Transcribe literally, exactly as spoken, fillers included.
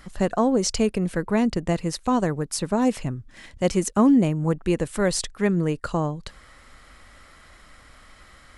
had always taken for granted that his father would survive him, that his own name would be the first grimly called.